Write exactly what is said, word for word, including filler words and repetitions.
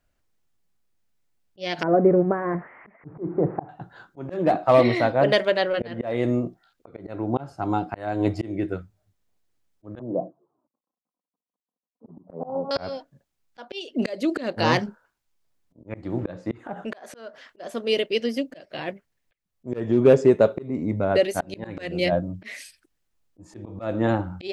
Ya kalau di rumah. Mudah nggak kalau misalkan benar, benar, benar. ngerjain pekerjaan rumah sama kayak nge-gym gitu? Mudah nggak? Uh, tapi nggak juga kan? Oh, nggak juga sih. Nggak se nggak semirip itu juga kan? Nggak juga sih, tapi diibaratkannya dari segi bebannya. Gitu kan. Sisi bebannya. Iya,